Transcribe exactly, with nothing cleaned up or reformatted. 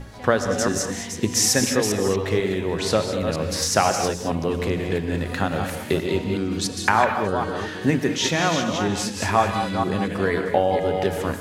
presence is it's centrally located, or you know, it's South Lakeland located, and then it kind of it, it moves outward. I think the challenge is how do you integrate all the different